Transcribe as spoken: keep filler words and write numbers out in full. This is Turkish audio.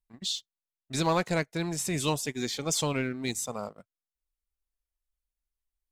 Bizim ana karakterimiz ise yüz on sekiz yaşında son ölümlü insan abi.